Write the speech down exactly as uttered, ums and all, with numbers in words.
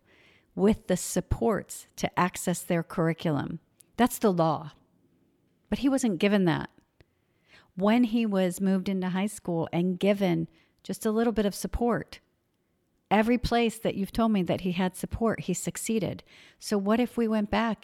with the supports to access their curriculum. That's the law. But he wasn't given that. When he was moved into high school and given just a little bit of support, every place that you've told me that he had support, he succeeded. So what if we went back